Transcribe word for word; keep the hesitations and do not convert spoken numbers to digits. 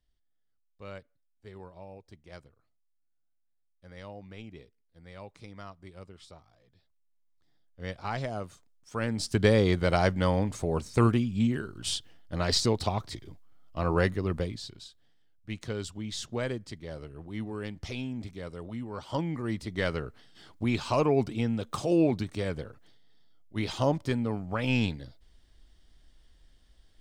but they were all together, and they all made it, and they all came out the other side. I mean, I have friends today that I've known for thirty years, and I still talk to on a regular basis because we sweated together. We were in pain together. We were hungry together. We huddled in the cold together. We humped in the rain.